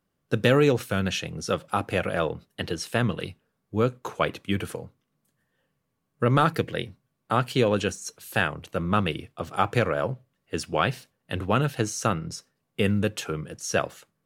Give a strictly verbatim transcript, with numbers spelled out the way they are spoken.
The burial furnishings of Ap-Er'el and his family were quite beautiful. Remarkably, archaeologists found the mummy of Ap-Er'el, his wife, and one of his sons in the tomb itself,